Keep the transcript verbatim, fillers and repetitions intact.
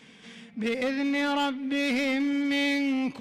بإذن ربهم من